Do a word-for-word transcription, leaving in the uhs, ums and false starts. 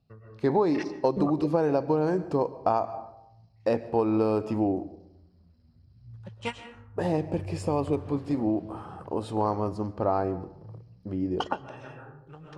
Che poi ho dovuto fare l'abbonamento a Apple T V. Perché? Beh, perché stava su Apple T V o su Amazon Prime Video. Vabbè, non